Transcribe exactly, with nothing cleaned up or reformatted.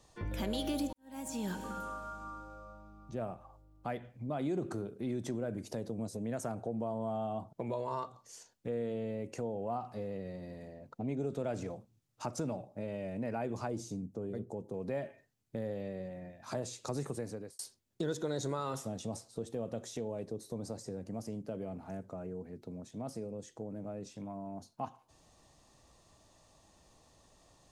神ぐるラジオ。じゃあはい、まあゆるく YouTube ライブ行きたいと思います。皆さんこんばんは。こんばんは。えー、今日は、えー、神ぐるラジオ初の、えーね、ライブ配信ということで、はい、えー、林和彦先生です。よろしくお願いします。お願いします。そして私お相手を務めさせていただきますインタビュアーの早川洋平と申します。よろしくお願いします。あ